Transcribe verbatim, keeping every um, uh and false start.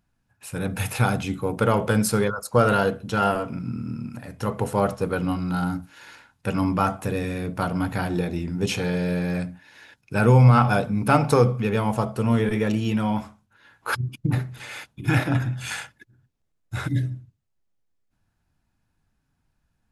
Sarebbe tragico, però penso che la squadra già mh, è troppo forte per non, per non battere Parma-Cagliari. Invece la Roma, eh, intanto vi abbiamo fatto noi il regalino.